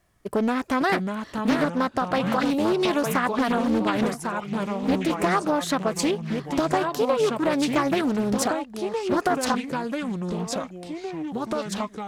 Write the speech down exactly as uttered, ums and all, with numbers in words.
को नातामा विगतमा तपाईँ कहिल्यै मेरो साथमा रहनु भएन। यतिका वर्षपछि तपाईँ किन यो कुरा निकाल्दै हुनुहुन्छ? म त छक्कै हुनुहुन्छ। म त